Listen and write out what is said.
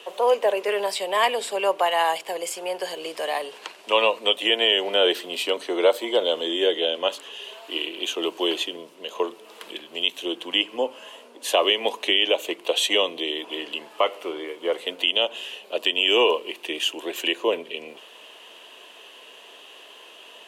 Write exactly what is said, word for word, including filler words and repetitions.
¿Por todo el territorio nacional o solo para establecimientos del litoral? No, no, no tiene una definición geográfica en la medida que además, eh, eso lo puede decir mejor el ministro de Turismo, sabemos que la afectación de, del impacto de, de Argentina ha tenido este, su reflejo en... en